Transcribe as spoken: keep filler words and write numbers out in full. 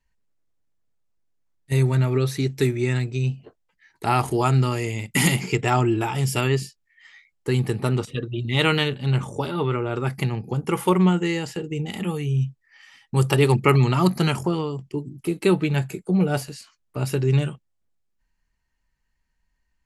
Eh, bueno, bro, sí, estoy bien aquí. Estaba jugando eh, G T A Online, ¿sabes? Estoy intentando hacer dinero en el, en el juego, pero la verdad es que no encuentro forma de hacer dinero y me gustaría comprarme un auto en el juego. ¿Tú qué, qué opinas? ¿Qué, cómo lo haces para hacer dinero?